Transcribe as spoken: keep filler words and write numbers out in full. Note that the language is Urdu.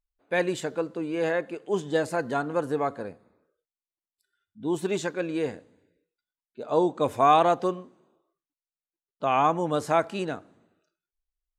پہلی شکل تو یہ ہے کہ اس جیسا جانور ذبح کریں، دوسری شکل یہ ہے کہ او کفارۃ طعام مساکین،